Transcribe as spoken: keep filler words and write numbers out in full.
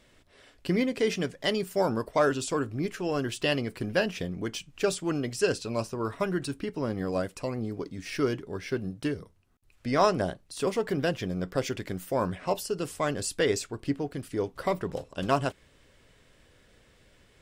Communication of any form requires a sort of mutual understanding of convention, which just wouldn't exist unless there were hundreds of people in your life telling you what you should or shouldn't do. Beyond that, social convention and the pressure to conform helps to define a space where people can feel comfortable and not have